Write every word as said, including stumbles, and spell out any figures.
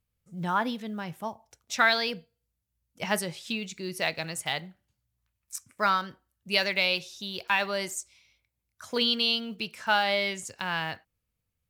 not even my fault. Charlie has a huge goose egg on his head from the other day. He, I was cleaning because uh,